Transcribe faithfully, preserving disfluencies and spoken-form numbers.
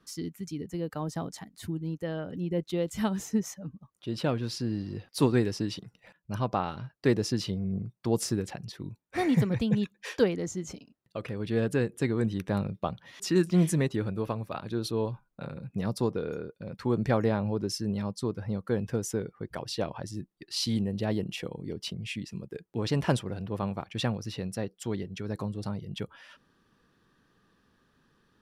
持自己的这个高效产出，你的你的诀窍是什么？诀窍就是做对的事情，然后把对的事情多次的产出。那你怎么定义对的事情？OK， 我觉得这这个问题非常的棒。其实经营自媒体有很多方法，就是说，呃，你要做的呃图文漂亮，或者是你要做的很有个人特色，会搞笑，还是吸引人家眼球，有情绪什么的。我先探索了很多方法，就像我之前在做研究，在工作上的研究。